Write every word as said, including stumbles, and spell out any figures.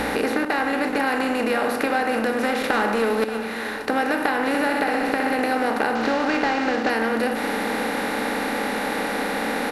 इसमें फैमिली पे ध्यान ही नहीं दिया, उसके बाद एकदम से शादी हो गई। तो मतलब फैमिली के साथ टाइम स्पेंड करने का मौका, अब जो भी टाइम मिलता है ना मुझे